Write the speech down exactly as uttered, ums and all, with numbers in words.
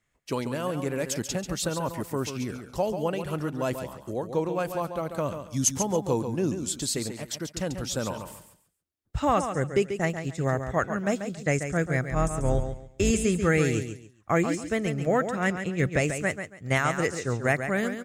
Join now and get an extra ten percent off your first year. Call one eight hundred LifeLock or go to lifelock dot com. Use promo code NEWS to save an extra ten percent off. Pause for a big thank you to our partner making today's program possible, Easy Breathe. Are you spending more time in your basement now that it's your rec room?